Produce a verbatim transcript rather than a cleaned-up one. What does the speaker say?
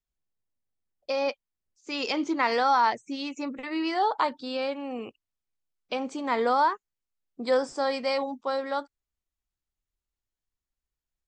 Eh, sí, en Sinaloa. Sí, siempre he vivido aquí en, en Sinaloa. Yo soy de un pueblo.